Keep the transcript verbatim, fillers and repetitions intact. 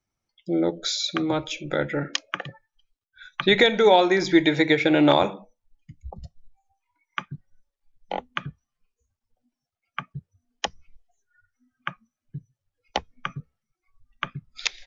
looks much better. So you can do all these beautification and all.